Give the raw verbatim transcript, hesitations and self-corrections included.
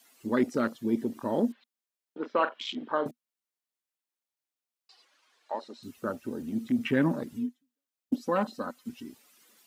White Sox wake-up call. The Sox Machine Pod. Also subscribe to our YouTube channel at YouTube slash Sox Machine.